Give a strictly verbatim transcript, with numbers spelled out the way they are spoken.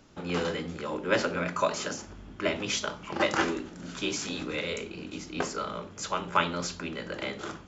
year then your the rest of your record is just blemished compared to J C where it's it's one final sprint at the end